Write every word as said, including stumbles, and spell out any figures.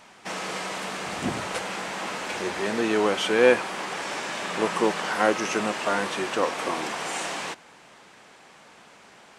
If you're in the U S A, look up hydrogen appliances dot com.